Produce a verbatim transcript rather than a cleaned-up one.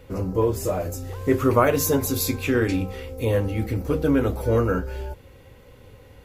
on both sides. They provide a sense of security, and you can put them in a corner